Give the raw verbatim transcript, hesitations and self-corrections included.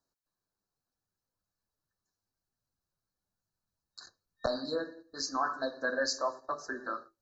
Tangier is not like the rest of a filter.